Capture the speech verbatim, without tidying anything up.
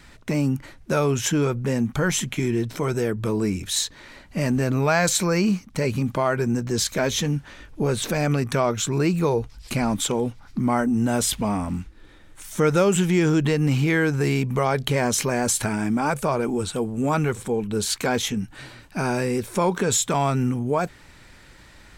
those who have been persecuted for their beliefs. And then lastly, taking part in the discussion was Family Talk's legal counsel, Martin Nussbaum. For those of you who didn't hear the broadcast last time, I thought it was a wonderful discussion. Uh, it focused on what